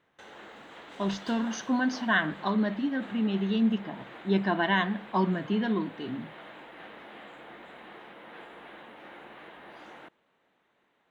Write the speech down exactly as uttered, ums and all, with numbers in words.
Els torns començaran al matí del primer dia indicat i acabaran al matí de l'últim.